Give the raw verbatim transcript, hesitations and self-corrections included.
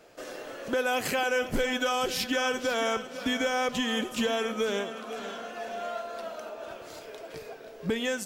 بالاخره پیداش کردم دیدم گیر کرده به یه